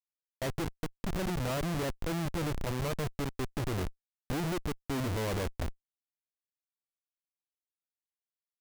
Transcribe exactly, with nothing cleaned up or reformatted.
তাকে শক্তিশালী নারী ব্যবসায়ী হিসেবে সম্মান অর্জন করতে হলে মূল্য তৈরি হওয়া দরকার।